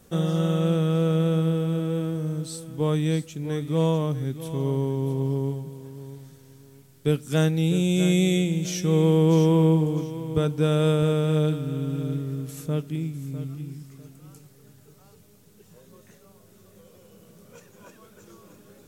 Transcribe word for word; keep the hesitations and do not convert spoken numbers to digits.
است با یک نگاه تو به غنی شد بدل فقیر.